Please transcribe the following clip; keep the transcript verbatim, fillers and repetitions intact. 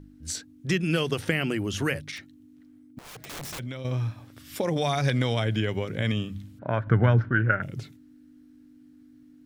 didn't know the family was rich. No, for a while I had no idea about any of the wealth we had.